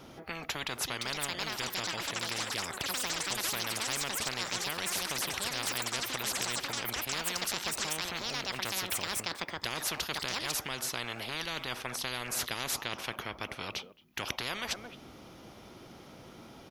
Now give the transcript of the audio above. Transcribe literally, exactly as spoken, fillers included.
Tötet zwei Männer und wird daraufhin gejagt. Auf seinem Heimatplaneten Ferrix versucht er, ein wertvolles Gerät vom Imperium zu verkaufen und unterzutauchen. Dazu trifft er erstmals seinen Hehler, der von Stellan Skarsgård verkörpert wird. Doch der möchte...